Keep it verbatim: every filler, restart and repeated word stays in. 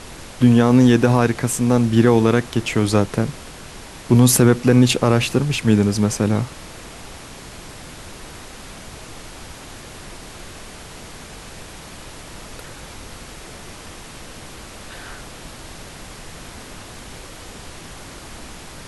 Dünyanın yedi harikasından biri olarak geçiyor zaten. Bunun sebeplerini hiç araştırmış mıydınız mesela?